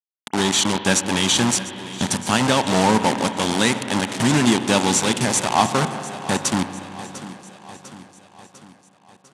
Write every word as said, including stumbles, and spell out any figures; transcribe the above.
recreational destinations, and to find out more about what the lake and the community of Devil's Lake has to offer, head to